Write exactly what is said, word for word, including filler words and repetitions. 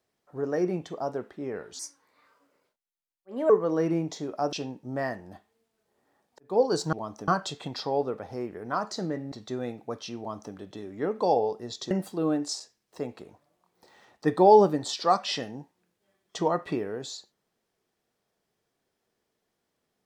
relating to other peers. When you are relating to other men, the goal is not to want them, not to control their behavior, not to manipulate to doing what you want them to do. Your goal is to influence thinking. The goal of instruction to our peers